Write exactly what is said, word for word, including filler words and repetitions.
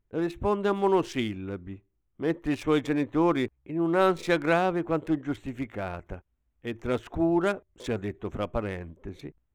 Risponde a monosillabi, mette i suoi genitori in un'ansia grave quanto ingiustificata e trascura, sia detto fra parentesi,